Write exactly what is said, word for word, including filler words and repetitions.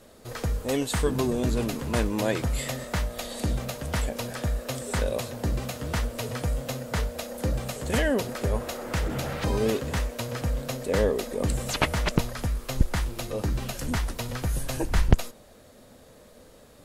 Names for balloons and my mic kind of fell. There we go. Oh wait. There we go. Oh.